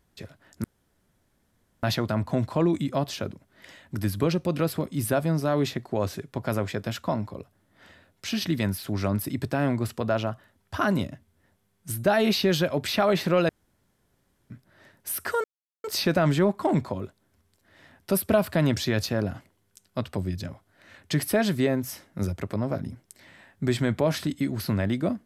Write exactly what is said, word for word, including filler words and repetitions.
Nasiał tam kąkolu i odszedł. Gdy zboże podrosło i zawiązały się kłosy, pokazał się też kąkol. Przyszli więc służący i pytają gospodarza: Panie, zdaje się, że obsiałeś rolę. Skąd się tam wziął kąkol? To sprawka nieprzyjaciela, odpowiedział. Czy chcesz więc, zaproponowali, byśmy poszli i usunęli go?